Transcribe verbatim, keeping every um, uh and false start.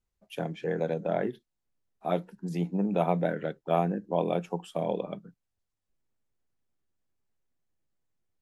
yapacağım şeylere dair. Artık zihnim daha berrak, daha net. Vallahi çok sağ ol abi.